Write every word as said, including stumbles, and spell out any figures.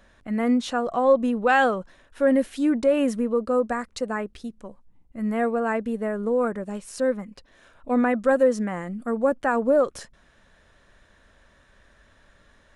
and then shall all be well, for in a few days we will go back to thy people, and there will I be their lord, or thy servant, or my brother's man, or what thou wilt.